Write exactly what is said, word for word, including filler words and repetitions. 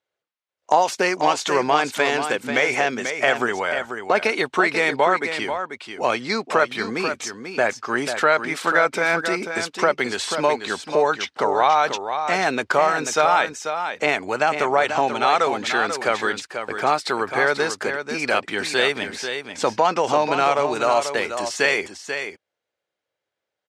Allstate wants to remind fans that mayhem is everywhere, like at your pregame barbecue. While you prep your meats, that grease trap you forgot to empty is prepping to smoke your porch, garage, and the car inside. And without the right home and auto insurance coverage, the cost to repair this could eat up your savings. So bundle home and auto with Allstate to save.